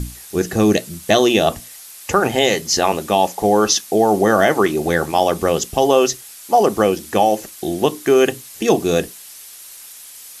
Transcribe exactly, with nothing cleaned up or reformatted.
with code BELLYUP. Turn heads on the golf course or wherever you wear Mahler Bros polos. Mahler Bros Golf. Look good, feel good,